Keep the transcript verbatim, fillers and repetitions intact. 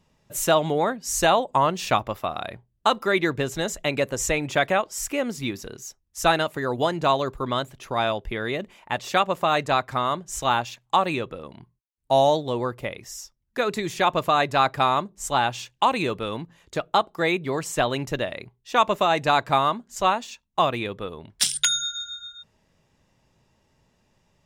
Sell more, sell on Shopify. Upgrade your business and get the same checkout Skims uses. Sign up for your one dollar per month trial period at shopify.com slash audioboom. All lowercase. Go to shopify.com slash audioboom to upgrade your selling today. Shopify.com slash audioboom.